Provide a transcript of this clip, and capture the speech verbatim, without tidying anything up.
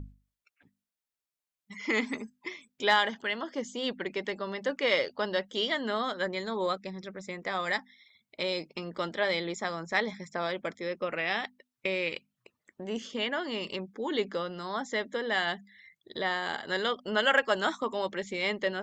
Claro, esperemos que sí, porque te comento que cuando aquí ganó Daniel Noboa, que es nuestro presidente ahora, eh, en contra de Luisa González, que estaba del partido de Correa, eh, dijeron en, en público, no acepto la, la, no lo, no lo reconozco como presidente, no